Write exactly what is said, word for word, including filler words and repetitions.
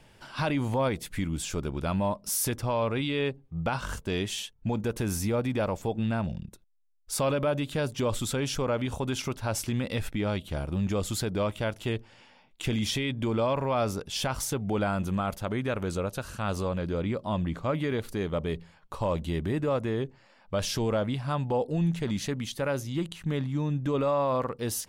هری وایت پیروز شده بود، اما ستاره بختش مدت زیادی در افق نموند. سال بعد یکی از جاسوسای شوروی خودش رو تسلیم اف بی آی کرد. اون جاسوس ادعا کرد که کلیشه دلار رو از شخص بلند مرتبه‌ای در وزارت خزانه‌داری آمریکا گرفته و به کاگبه داده و شوروی هم با اون کلیشه بیشتر از یک میلیون دلار اس